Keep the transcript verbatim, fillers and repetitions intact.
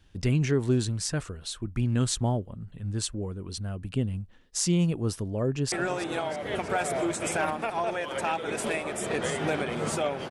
The danger of losing Sepphoris would be no small one in this war that was now beginning, seeing it was the largest... Really, you know, compress, boost the sound all the way at the top of this thing, it's, it's limiting. So